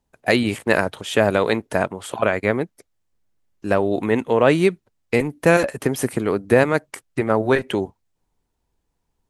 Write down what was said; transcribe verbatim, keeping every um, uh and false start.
اي خناقه هتخشها لو انت مصارع جامد، لو من قريب انت تمسك اللي قدامك تموته.